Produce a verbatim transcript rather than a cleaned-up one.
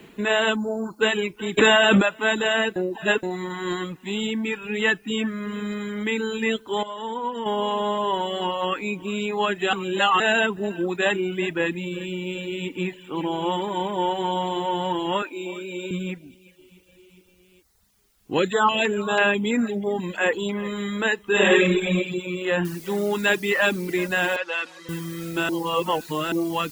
آتينا موسى الكتاب فلا تكن في مرية من لقائه وجعلناه هدى لبني إسرائيل وجعلنا منهم أئمة يهدون بأمرنا لما ورطوا